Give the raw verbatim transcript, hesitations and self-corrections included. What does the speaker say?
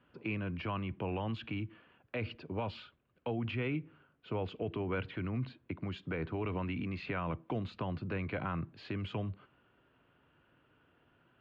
de ene Johnny Polanski echt was. O J, zoals Otto werd genoemd. Ik moest bij het horen van die initialen constant denken aan Simpson.